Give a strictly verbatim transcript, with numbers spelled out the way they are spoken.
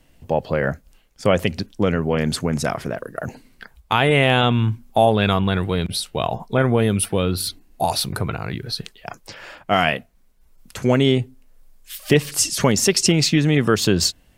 ball player. So I think Leonard Williams wins out for that regard. I am all in on Leonard Williams as well. Leonard Williams was awesome coming out of U S C. Yeah. All right. twenty fifteen, twenty sixteen, excuse me, versus